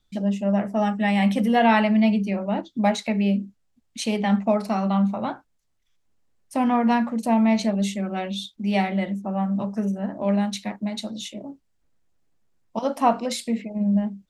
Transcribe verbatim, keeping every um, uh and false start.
çalışıyorlar falan filan. Yani kediler alemine gidiyorlar. Başka bir şeyden, portaldan falan. Sonra oradan kurtarmaya çalışıyorlar diğerleri falan. O kızı oradan çıkartmaya çalışıyor. O da tatlış bir filmdi.